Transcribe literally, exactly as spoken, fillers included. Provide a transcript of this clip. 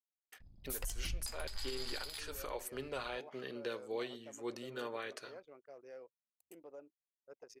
In der Zwischenzeit gehen die Angriffe auf Minderheiten in der Vojvodina weiter.